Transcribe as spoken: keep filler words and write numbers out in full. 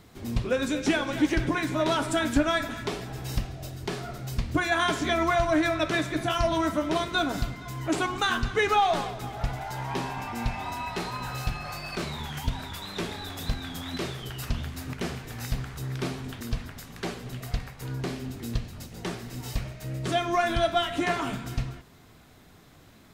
Ladies and gentlemen, could you please, for the last time tonight, put your hands together way over here on the bass guitar all the way from London, Mister Matt Bebo! Then right in the back here,